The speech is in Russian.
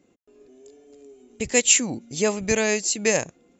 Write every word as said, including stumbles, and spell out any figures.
пикачу я выбираю тебя